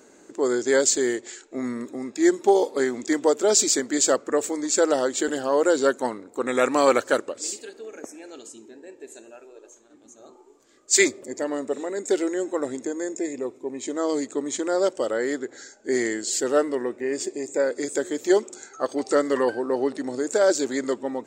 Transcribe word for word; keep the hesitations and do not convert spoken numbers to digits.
Pues desde hace un, un tiempo eh, un tiempo atrás y se empieza a profundizar las acciones ahora ya con, con el armado de las carpas. ¿El ministro estuvo recibiendo a los intendentes a lo largo de la semana pasada? Sí, estamos en permanente reunión con los intendentes y los comisionados y comisionadas para ir eh, cerrando lo que es esta, esta gestión, ajustando los, los últimos detalles, viendo cómo